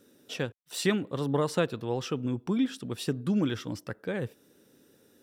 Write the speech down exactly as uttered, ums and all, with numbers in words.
Всем разбросать эту волшебную пыль, чтобы все думали, что у нас такая